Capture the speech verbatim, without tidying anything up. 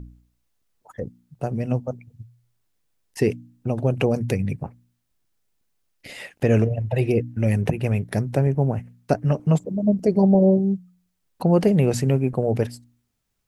Sí, también lo encuentro, sí, lo encuentro buen técnico. Pero Luis Enrique, Luis Enrique me encanta a mí como es. Ta- No, no solamente como, como técnico, sino que como persona.